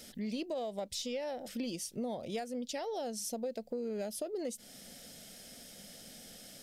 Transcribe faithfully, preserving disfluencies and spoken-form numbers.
либо вообще флис. Но я замечала за собой такую особенность.